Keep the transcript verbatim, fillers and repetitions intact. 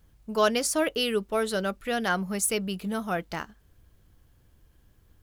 গণেশৰ এই ৰূপৰ জনপ্ৰিয় নাম হৈছে বিঘ্নহৰ্তা।